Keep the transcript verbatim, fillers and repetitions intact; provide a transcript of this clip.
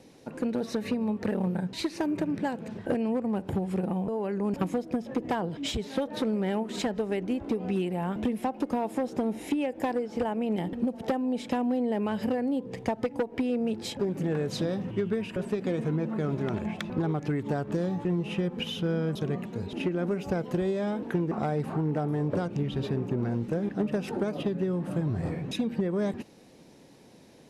Când o să fim împreună. Și s-a întâmplat. În urmă cu vreo două luni am fost în spital și soțul meu și-a dovedit iubirea prin faptul că a fost în fiecare zi la mine. Nu puteam mișca mâinile, m-a hrănit ca pe copiii mici. În tinerețe iubești ca fiecare femeie pe care o întâlnești. La maturitate începi să selectezi. Și la vârsta a treia, când ai fundamentat niște sentimente, atunci îți place de o femeie. Simți nevoia